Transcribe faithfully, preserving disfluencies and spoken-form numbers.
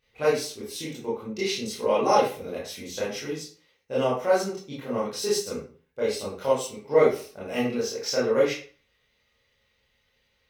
placed with suitable conditions for our life in the next few centuries, then our present economic system, based on constant growth and endless acceleration,